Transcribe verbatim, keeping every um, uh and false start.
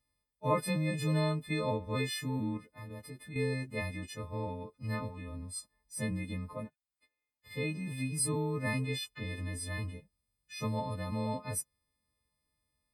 آرتمیا جونم توی آبهای شور، البته توی دریاچه ها نه اقیانوس زندگی میکنه. خیلی ریز و رنگش قرمز رنگه. شما آدما از